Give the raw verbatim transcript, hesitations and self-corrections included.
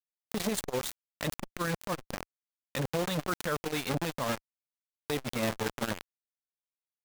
his horse and took her in front of him, and holding her carefully in his arms, they began their journey.